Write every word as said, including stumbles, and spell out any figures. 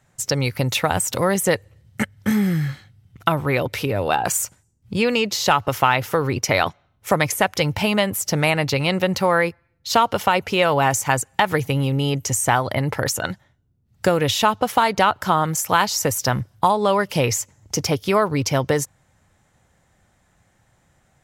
system you can trust, or is it a real P O S? You need Shopify for retail. From accepting payments to managing inventory, Shopify P O S has everything you need to sell in person. Go to shopify.com slash system, all lowercase, to take your retail business